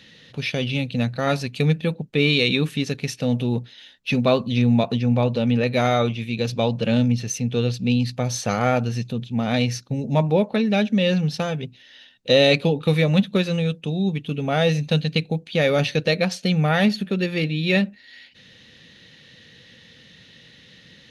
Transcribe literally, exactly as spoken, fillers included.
puxadinha aqui na casa que eu me preocupei, aí eu fiz a questão do de um, bal- de um, ba- de um baldame legal, de vigas baldrames, assim, todas bem espaçadas e tudo mais, com uma boa qualidade mesmo, sabe? É que eu, que eu via muita coisa no YouTube e tudo mais, então eu tentei copiar. Eu acho que até gastei mais do que eu deveria.